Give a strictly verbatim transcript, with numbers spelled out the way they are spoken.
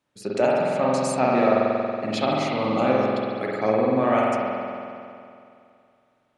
The Death of Francis Xavier in Shanshorn Island by Colin Moratti.